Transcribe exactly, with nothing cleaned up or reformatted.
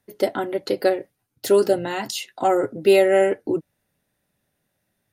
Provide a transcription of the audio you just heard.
Did The Undertaker throw the match, or Bearer would